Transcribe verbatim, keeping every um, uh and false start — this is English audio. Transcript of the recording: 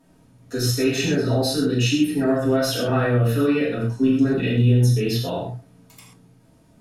The station is also the chief Northwest Ohio affiliate of Cleveland Indians baseball.